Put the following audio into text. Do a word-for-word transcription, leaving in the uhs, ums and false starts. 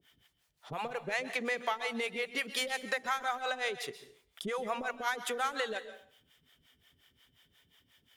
हमर बैंक में पाई नेगेटिव किएक देखा रहल अछि? केओ हमर पाई चोरा लेलक?